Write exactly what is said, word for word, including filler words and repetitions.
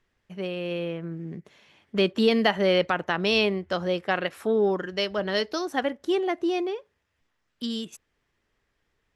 de, mm, de tiendas de departamentos, de Carrefour, de, bueno, de todo, saber quién la tiene y